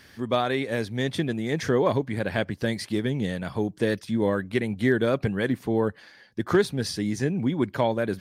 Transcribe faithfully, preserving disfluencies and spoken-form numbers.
Everybody, as mentioned in the intro, I hope you had a happy Thanksgiving, and I hope that you are getting geared up and ready for the Christmas season. We would call that as